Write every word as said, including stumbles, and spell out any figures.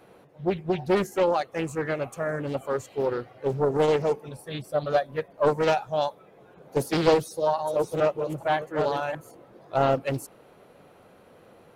we, we do feel like things are going to turn in the first quarter, because we're really hoping to see some of that get over that hump, to see those slots open up on the factory lines, um, and